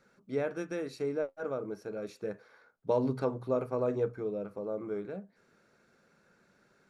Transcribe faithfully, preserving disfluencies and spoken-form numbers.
Bir yerde de şeyler var mesela işte ballı tavuklar falan yapıyorlar falan böyle.